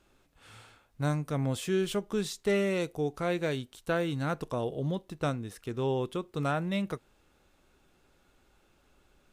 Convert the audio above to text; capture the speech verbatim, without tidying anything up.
なんかもう就職してこう海外行きたいなとか思ってたんですけど、ちょっと何年か